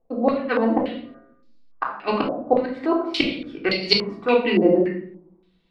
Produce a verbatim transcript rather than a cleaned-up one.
Bu arada mesela o kadar konuştuk ki Recep İvedik çok izledim.